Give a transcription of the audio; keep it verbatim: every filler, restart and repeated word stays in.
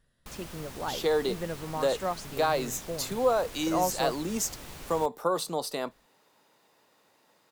taking of life, shared it, even of a monstrosity. That, guys, Tua is, at least from a personal standpoint,